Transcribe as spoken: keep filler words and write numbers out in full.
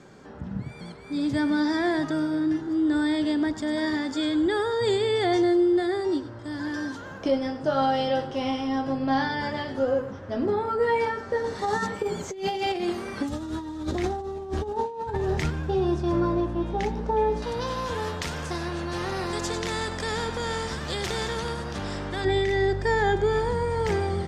네가 뭐하도 너에게 맞춰야 하지 너희에는 나니까 그냥 또 이렇게 아무 말 안 하고 난 뭐가 역병하겠지 이제 만약에 그때지 같이 날까봐 이대로 너네 날까봐